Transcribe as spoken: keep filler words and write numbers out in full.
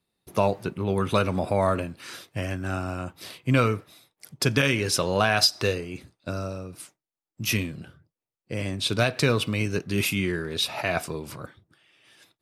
thought that the Lord's laid on my heart. And, and, uh, you know, today is the last day of June. And so that tells me that this year is half over.